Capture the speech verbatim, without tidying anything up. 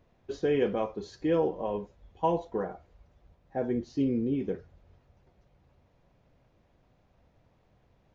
to say about the skill of Palsgraf, having seen neither.